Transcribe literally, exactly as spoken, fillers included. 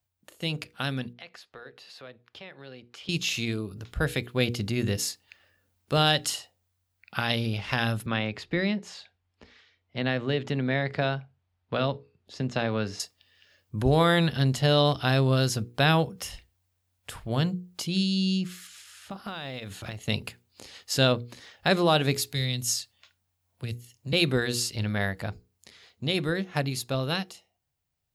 think I'm an expert, so I can't really teach you the perfect way to do this. But I have my experience, and I've lived in America, well, since I was born until I was about twenty-five, I think. So I have a lot of experience with neighbors in America. Neighbor, how do you spell that?